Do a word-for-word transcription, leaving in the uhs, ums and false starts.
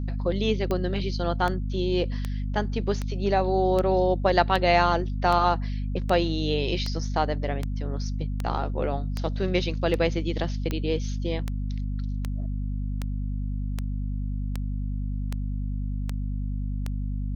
ecco, lì secondo me ci sono tanti, tanti posti di lavoro, poi la paga è alta e poi ci sono state è veramente uno spettacolo. Non so, tu invece in quale paese ti trasferiresti?